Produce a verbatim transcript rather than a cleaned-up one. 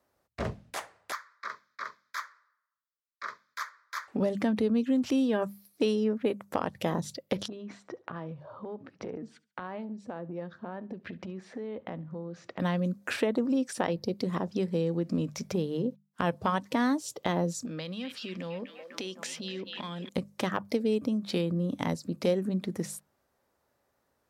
Welcome to Immigrantly, your favorite podcast. At least I hope it is. I am Sadia Khan, the producer and host, and I'm incredibly excited to have you here with me today. Our podcast, as many of you know, takes you on a captivating journey as we delve into the